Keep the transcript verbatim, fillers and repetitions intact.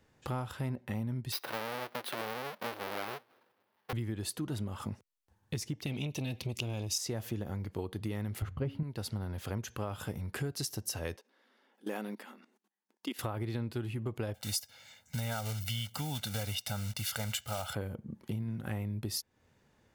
Sprache in einem bis drei Monaten zu lernen. Wie würdest du das machen? Es gibt ja im Internet mittlerweile sehr viele Angebote, die einem versprechen, dass man eine Fremdsprache in kürzester Zeit lernen kann. Die Frage, die dann natürlich überbleibt, ist, naja, aber wie gut werde ich dann die Fremdsprache in ein bis